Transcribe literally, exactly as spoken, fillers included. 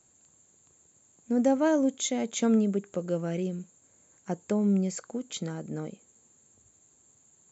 Ну давай лучше о чем-нибудь поговорим, а то мне скучно одной.